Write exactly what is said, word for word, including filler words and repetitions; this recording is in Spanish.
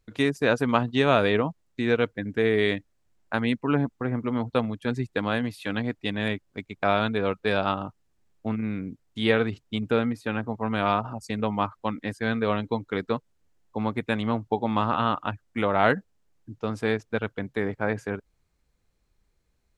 que se hace más llevadero si de repente, a mí por, ej- por ejemplo me gusta mucho el sistema de misiones que tiene de, de que cada vendedor te da un tier distinto de misiones conforme vas haciendo más con ese vendedor en concreto, como que te anima un poco más a, a explorar, entonces de repente deja de ser